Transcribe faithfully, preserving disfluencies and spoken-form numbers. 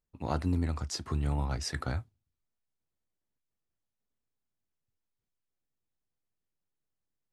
뭐 아드님이랑 같이 본 영화가 있을까요?